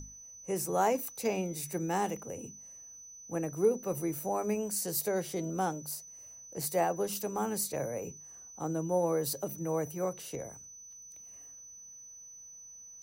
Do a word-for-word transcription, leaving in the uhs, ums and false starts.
His life changed dramatically when a group of reforming Cistercian monks established a monastery on the moors of North Yorkshire.